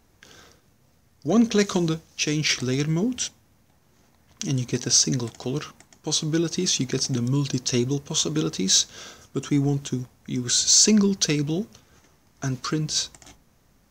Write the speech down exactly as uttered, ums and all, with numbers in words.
One click on the change layer mode and you get a single color possibilities, you get the multi-table possibilities, but we want to use single table and print